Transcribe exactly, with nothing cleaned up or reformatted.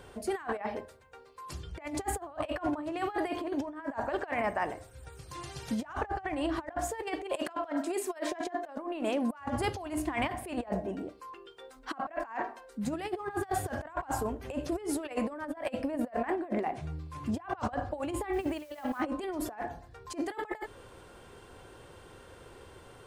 ची नावे आहेत. त्यांच्यासह एका महिलेवर देखील गुन्हा दाखल करण्यात आलाय. या प्रकरणी हडपसर येथील एका पंचवीस वर्षाच्या तरुणीने वारजे पोलीस ठाण्यात फिर्याद दिली आहे. हा प्रकार जुलै दोन हजार सतरा पासून एकवीस जुलै दोन हजार एकवीस दरम्यान घडलाय. याबाबत पोलिसांनी दिलेल्या माहितीनुसार चित्रपटात